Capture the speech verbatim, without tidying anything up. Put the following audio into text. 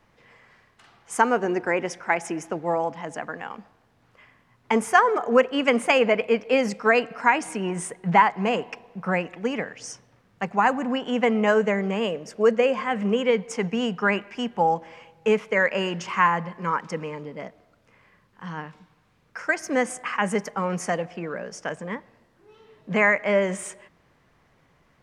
Some of them the greatest crises the world has ever known. And some would even say that it is great crises that make great leaders. Like, why would we even know their names? Would they have needed to be great people if their age had not demanded it? Uh, Christmas has its own set of heroes, doesn't it? There is